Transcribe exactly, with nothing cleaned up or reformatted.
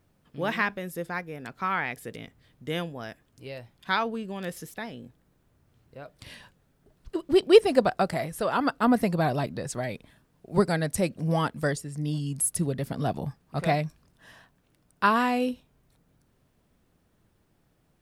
Mm-hmm. What happens if I get in a car accident? Then what? Yeah. How are we going to sustain? Yep. We we think about, okay, so I'm I'm going to think about it like this, right? We're going to take want versus needs to a different level, okay? okay? I